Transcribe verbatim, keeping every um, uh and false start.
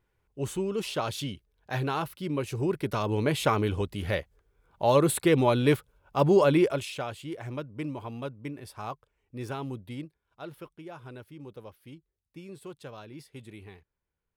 اصول الشاشی احناف کی مشہور کتابوں میں شامل ہوتی ہے اور اس کے مؤلف ابو علی الشاشی احمد بن محمد بن اسحاق نظام الدین الفقیہ حنفی متوفی تین سو چوالیس ہجری ہیں۔